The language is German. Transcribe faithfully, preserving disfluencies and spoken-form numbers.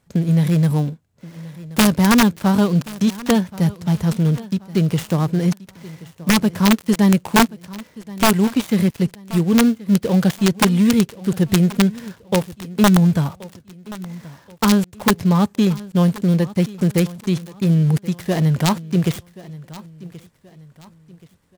in Erinnerung. Der Berner Pfarrer und Dichter, der zweitausendsiebzehn gestorben ist, war bekannt für seine Kunst, theologische Reflexionen mit engagierter Lyrik zu verbinden, oft in Mundart. Als Kurt Marti neunzehnhundertsechsundsechzig in Musik für einen Gast im Gespräch